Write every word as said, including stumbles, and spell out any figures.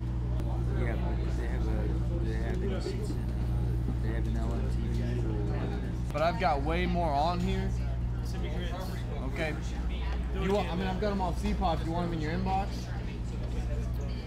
Yeah, but they have a, they have any seats in, uh, they have an L M T V. But I've got way more on here. Okay. You want, I mean, I've got them off C P O P. You want them in your inbox?